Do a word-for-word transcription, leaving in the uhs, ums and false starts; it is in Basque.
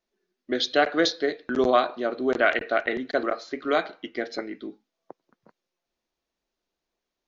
Besteak beste, loa, jarduera eta elikadura zikloak ikertzen ditu.